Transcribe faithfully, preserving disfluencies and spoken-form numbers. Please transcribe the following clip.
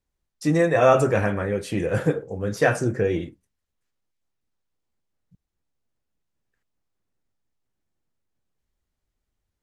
今天聊到这个还蛮有趣的，我们下次可以，